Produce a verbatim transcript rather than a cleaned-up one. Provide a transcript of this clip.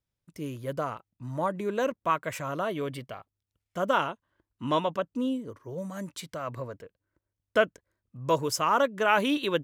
ते यदा माड्युलर्पाकशाला योजिता तदा मम पत्नी रोमाञ्चिता अभवत्। तत् बहु सारग्राही इव!